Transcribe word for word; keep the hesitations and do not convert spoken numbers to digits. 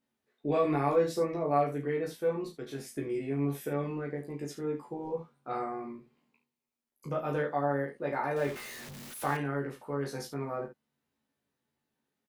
well knowledge on a lot of the greatest films, but just the medium of film, like I think it's really cool. Um, but other art, like I like fine art, of course. I spend a lot of